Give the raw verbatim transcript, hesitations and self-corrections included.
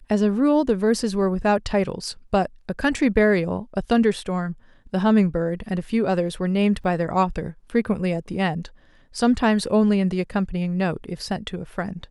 As a rule, the verses were without titles, but A Country Burial, A Thunderstorm, The Hummingbird, and a few others were named by their author, frequently at the end, sometimes only in the accompanying note if sent to a friend.